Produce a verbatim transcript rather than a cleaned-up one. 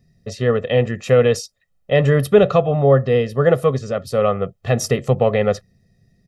is here with Andrew Chodes. Andrew, it's been a couple more days. We're going to focus this episode on the Penn State football game that's